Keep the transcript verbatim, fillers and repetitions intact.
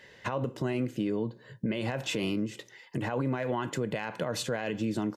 how the playing field may have changed, and how we might want to adapt our strategies on